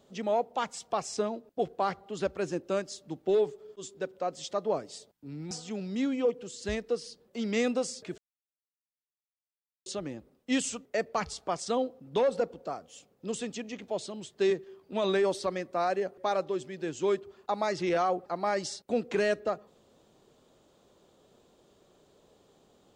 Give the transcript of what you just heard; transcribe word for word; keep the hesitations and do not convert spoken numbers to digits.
de maior participação por parte dos representantes do povo, dos deputados estaduais. Mais de mil e oitocentas emendas que foram no orçamento. Isso é participação dos deputados, no sentido de que possamos ter uma lei orçamentária para dois mil e dezoito, a mais real, a mais concreta.